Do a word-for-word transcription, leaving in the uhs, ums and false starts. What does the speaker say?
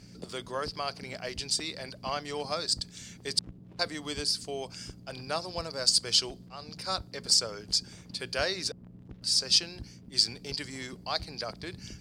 the Growth Marketing Agency, and I'm your host. It's good to have you with us for another one of our special uncut episodes. Today's session is an interview I conducted